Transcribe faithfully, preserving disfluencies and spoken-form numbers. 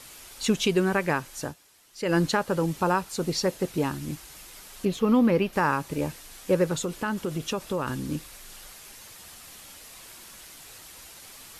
Si uccide una ragazza, si è lanciata da un palazzo di sette piani. Il suo nome è Rita Atria e aveva soltanto diciotto anni.